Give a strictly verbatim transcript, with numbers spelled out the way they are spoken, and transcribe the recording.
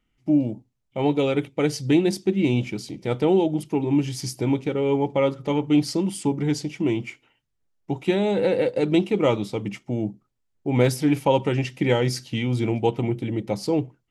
Tipo, é uma galera que parece bem inexperiente, assim. Tem até um- alguns problemas de sistema que era uma parada que eu tava pensando sobre recentemente. Porque é, é, é bem quebrado, sabe? Tipo, o mestre ele fala pra gente criar skills e não bota muita limitação.